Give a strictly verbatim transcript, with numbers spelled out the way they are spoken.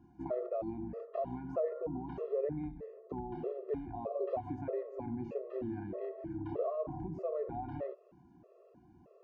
website को बहुत करेंगे तो आपको काफी सारी इन्फॉर्मेशन मिल जाएगी और आप खुद समझदार हैं